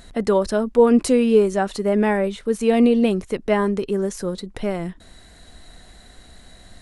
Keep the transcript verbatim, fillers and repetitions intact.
A daughter, born two years after their marriage, was the only link that bound the ill-assorted pair.